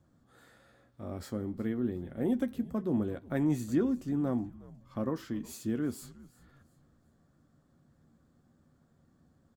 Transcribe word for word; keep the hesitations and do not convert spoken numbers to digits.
о своем проявлении. Они таки подумали, а не сделать ли нам хороший сервис